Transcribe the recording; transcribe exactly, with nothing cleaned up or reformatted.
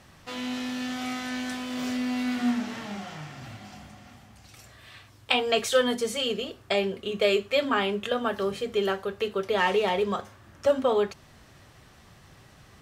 And next one వచ్చేసి ఇది. And ఇదైతే మా ఇంట్లో మా టోషిత్ ఇలా కొట్టి కొట్టి ఆడి ఆడి మొత్తం పోగొట్టి